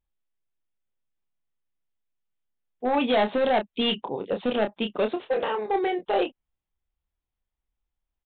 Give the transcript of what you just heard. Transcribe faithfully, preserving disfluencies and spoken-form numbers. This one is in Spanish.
Uy, ya hace ratico, ya hace ratico. Eso fue en un momento ahí.